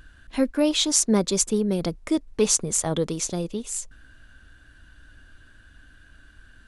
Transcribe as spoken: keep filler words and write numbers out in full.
Her Gracious Majesty made a good business out of these ladies.